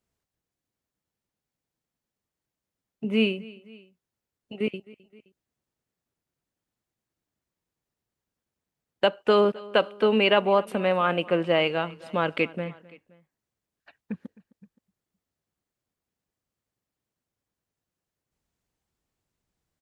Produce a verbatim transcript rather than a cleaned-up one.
जी। जी। तब तो तब तो मेरा बहुत समय वहां निकल जाएगा उस मार्केट में।